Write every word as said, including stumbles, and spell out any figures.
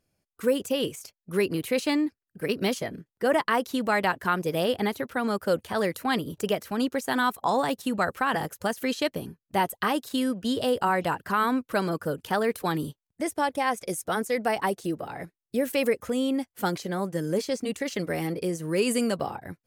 Great taste, great nutrition, great mission. Go to I Q bar dot com today and enter promo code Keller twenty to get twenty percent off all I Q Bar products plus free shipping. That's I Q bar dot com, promo code Keller twenty. This podcast is sponsored by I Q Bar. Your favorite clean, functional, delicious nutrition brand is raising the bar.